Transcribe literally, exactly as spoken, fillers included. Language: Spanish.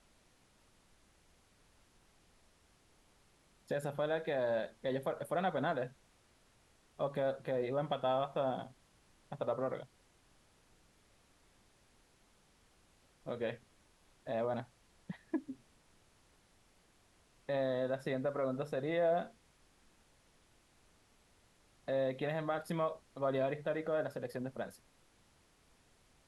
Sí, esa fue la que, que ellos fuer- fueron a penales, o que, que iba empatado hasta, hasta la prórroga. Ok, eh, bueno. Eh, la siguiente pregunta sería, eh, ¿quién es el máximo goleador histórico de la selección de Francia?